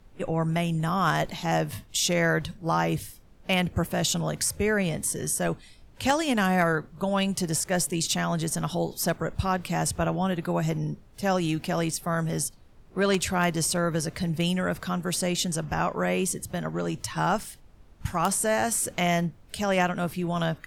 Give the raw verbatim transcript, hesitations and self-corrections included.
or may not have shared life and professional experiences. So Kelly and I are going to discuss these challenges in a whole separate podcast, but I wanted to go ahead and tell you Kelly's firm has really tried to serve as a convener of conversations about race. It's been a really tough process. And Kelly, I don't know if you want to